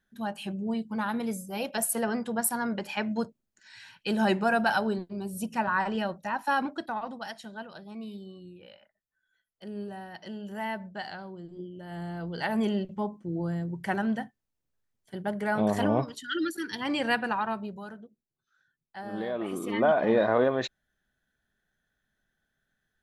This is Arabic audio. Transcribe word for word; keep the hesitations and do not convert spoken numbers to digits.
انتوا هتحبوه يكون عامل ازاي. بس لو انتوا مثلا بتحبوا الهايبره بقى والمزيكا العاليه وبتاع، فممكن تقعدوا بقى تشغلوا اغاني ال- الراب بقى وال- والاغاني البوب و- والكلام ده في الباك جراوند. خلوهم اها. شغلوا مثلا اغاني الراب العربي برضو، اللي آه، هي بحيث ال- يعني لا، هي يكون. هي مش